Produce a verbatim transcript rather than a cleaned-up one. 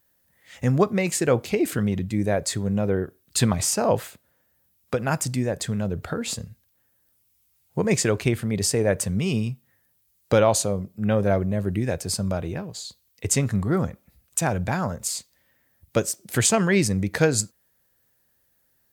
And what makes it okay for me to do that to another, to myself, but not to do that to another person? What makes it okay for me to say that to me, but also know that I would never do that to somebody else? It's incongruent. It's out of balance. But for some reason, because